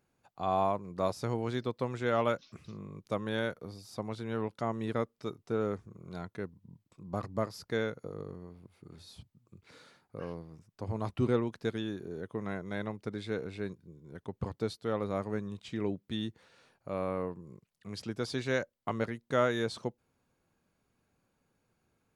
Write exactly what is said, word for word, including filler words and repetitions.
A dá se hovořit o tom, že ale tam je samozřejmě velká míra t- t- nějaké barbarské uh, toho naturelu, který jako ne, nejenom tedy, že, že jako protestuje, ale zároveň ničí, loupí. Uh, myslíte si, že Amerika je schopná